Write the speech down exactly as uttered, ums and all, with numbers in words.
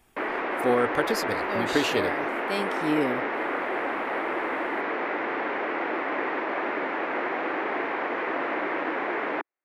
for participating. Oh, we appreciate sure. it. Thank you.